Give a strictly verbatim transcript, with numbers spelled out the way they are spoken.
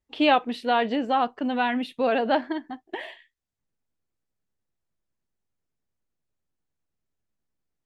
Ki yapmışlar, ceza hakkını vermiş bu arada.